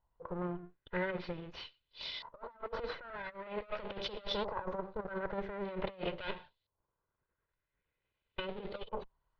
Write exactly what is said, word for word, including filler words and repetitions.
Ai, gente. Ó, deixa eu te falar, o Renan também chega aqui em casa, eu vou dar uma atençãozinha pra ele, tá? Ele tem